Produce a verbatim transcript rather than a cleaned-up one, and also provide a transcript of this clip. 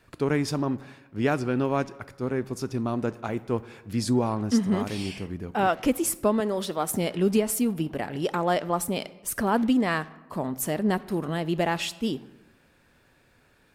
ktorej sa mám viac venovať a ktorej v podstate mám dať aj to vizuálne stvárenie, mm-hmm. to video. Keď si spomenul, že vlastne ľudia si ju vybrali, ale vlastne skladby na koncert, na turné vyberáš ty.